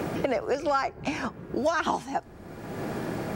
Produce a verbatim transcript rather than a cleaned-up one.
And it was like, wow, that